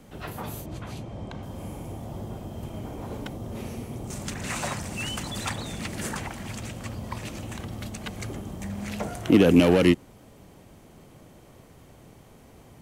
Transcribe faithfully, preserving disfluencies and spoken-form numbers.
He doesn't know what he